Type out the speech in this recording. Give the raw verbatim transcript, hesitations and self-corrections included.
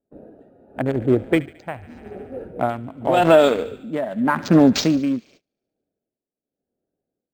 And it would be a big test. Um, Whether, yeah, national T V